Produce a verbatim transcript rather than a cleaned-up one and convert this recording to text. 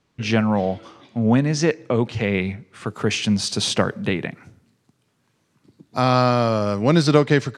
general, when is it okay for Christians to start dating? Uh, when is it okay for